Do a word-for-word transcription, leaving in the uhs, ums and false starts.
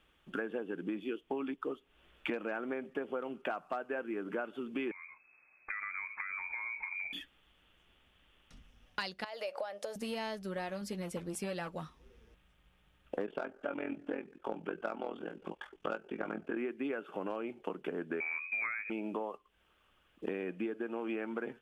empresa de servicios públicos que realmente fueron capaces de arriesgar sus vidas. Alcalde, ¿cuántos días duraron sin el servicio del agua? Exactamente, completamos prácticamente diez días con hoy, porque desde el domingo eh, diez de noviembre